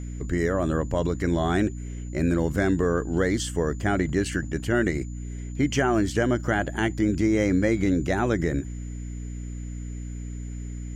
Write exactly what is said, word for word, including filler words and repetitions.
appear on the Republican line in the November race for county district attorney. He challenged Democrat acting D A Megan Galligan